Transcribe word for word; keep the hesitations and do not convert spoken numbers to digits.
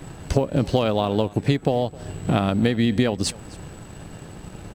employ a lot of local people, uh, maybe be able to